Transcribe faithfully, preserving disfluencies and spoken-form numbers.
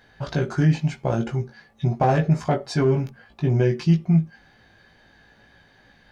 nach der Kirchenspaltung in beiden Fraktionen, den Melkiten